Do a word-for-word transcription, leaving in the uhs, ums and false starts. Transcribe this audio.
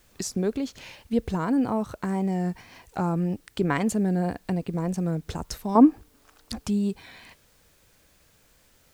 ist möglich. Wir planen auch eine, ähm, gemeinsame, eine, eine gemeinsame Plattform, die